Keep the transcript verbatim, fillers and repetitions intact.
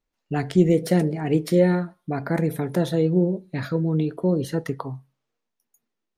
Lankidetzan aritzea bakarrik falta zaigu hegemoniko izateko.